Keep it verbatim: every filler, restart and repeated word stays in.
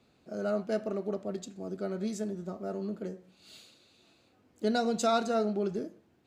அதெல்லாம் பேப்பரில் கூட படிச்சிருப்போம். அதுக்கான ரீசன் இது தான், வேறு ஒன்றும் கிடையாது. என்ன ஆகும், சார்ஜ் ஆகும் பொழுது